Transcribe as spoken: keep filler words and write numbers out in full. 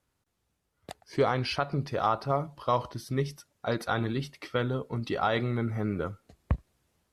Für ein Schattentheater braucht es nichts als eine Lichtquelle und die eigenen Hände.